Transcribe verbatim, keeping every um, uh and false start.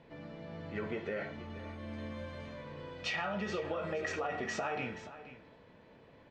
You'll get there. Challenges are what makes life exciting.